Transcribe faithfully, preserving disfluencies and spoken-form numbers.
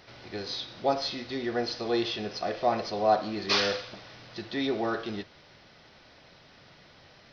because once you do your installation, it's I find it's a lot easier to do your work and you